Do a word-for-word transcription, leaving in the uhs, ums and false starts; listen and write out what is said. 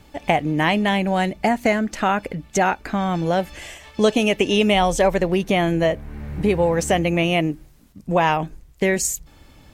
at nine nine one f m talk dot com. Love looking at the emails over the weekend that people were sending me, and wow, there's